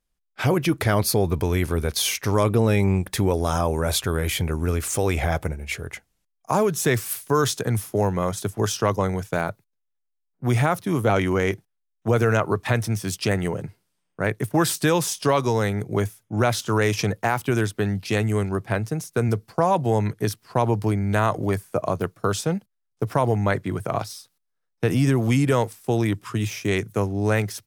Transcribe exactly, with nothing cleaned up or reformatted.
How would you counsel the believer that's struggling to allow restoration to really fully happen in a church? I would say first and foremost, if we're struggling with that, we have to evaluate whether or not repentance is genuine, right? If we're still struggling with restoration after there's been genuine repentance, then the problem is probably not with the other person. The problem might be with us. That either we don't fully appreciate the lengths